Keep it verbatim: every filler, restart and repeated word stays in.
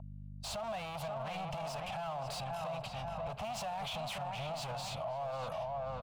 Some may even read these accounts and think that these actions from Jesus are, are